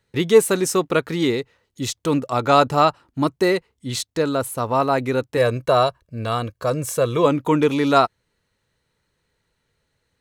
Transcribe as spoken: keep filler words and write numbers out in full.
ತೆರಿಗೆ ಸಲ್ಲಿಸೋ ಪ್ರಕ್ರಿಯೆ ಇಷ್ಟೊಂದ್ ಅಗಾಧ ಮತ್ತೆ ಇಷ್ಟೆಲ್ಲ ಸವಾಲಾಗಿರತ್ತೆ ಅಂತ ನಾನ್ ಕನ್ಸಲ್ಲೂ ಅನ್ಕೊಂಡಿರ್ಲಿಲ್ಲ!